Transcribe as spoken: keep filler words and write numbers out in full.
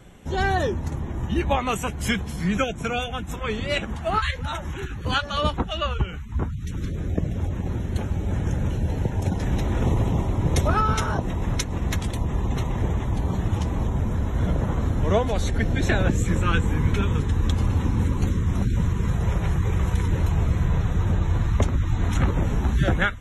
입안에서 뒤로 들어간 거 예뻐. 왔다 왔다. Рома, acho que tu já precisa assim, né?